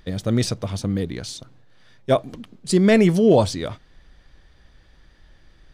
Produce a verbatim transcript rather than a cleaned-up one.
Eihän sitä missä tahansa mediassa. Ja siinä meni vuosia.